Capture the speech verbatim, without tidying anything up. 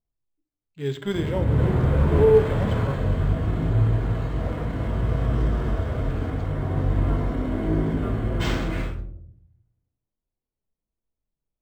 Et est-ce que déjà on peut voir la différence ou pas?